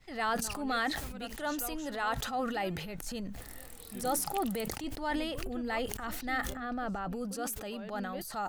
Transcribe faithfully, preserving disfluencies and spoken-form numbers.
राजकुमार विक्रम सिंह राठौरलाई भेट्छिन्, जसको व्यक्तित्वले उनलाई आफ्ना आमा बाबु जस्तै बनाउँछ।